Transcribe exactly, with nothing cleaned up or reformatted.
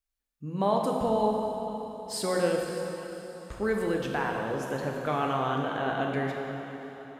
multiple sort of privilege battles that have gone on uh, under